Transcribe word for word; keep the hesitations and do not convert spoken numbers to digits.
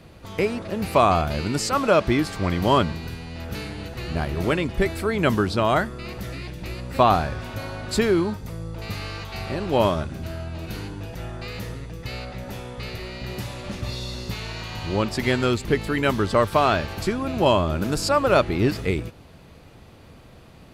eight, and five, and the sum it up is twenty-one. Now your winning pick three numbers are five, two, and one. Once again, those pick three numbers are five, two, and one, and the sum it up is eight.